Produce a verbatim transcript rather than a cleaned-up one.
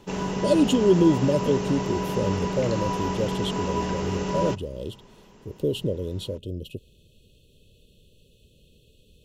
Why did you remove Michael Cooper from the Parliamentary Justice Committee when he apologized for personally insulting Mister